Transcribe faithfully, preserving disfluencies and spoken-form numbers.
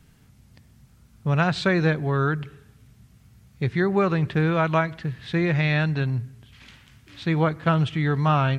When I say that word, if you're willing to, I'd like to see a hand and see what comes to your mind.